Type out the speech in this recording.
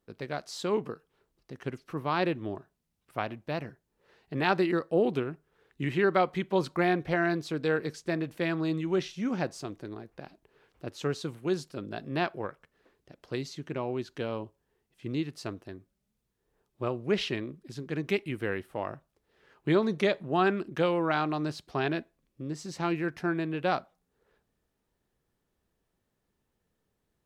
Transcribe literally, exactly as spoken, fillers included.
that they got sober, that they could have provided more, provided better. And now that you're older, you hear about people's grandparents or their extended family, and you wish you had something like that. That source of wisdom, that network, that place you could always go if you needed something. Well, wishing isn't going to get you very far. We only get one go around on this planet, and this is how your turn ended up.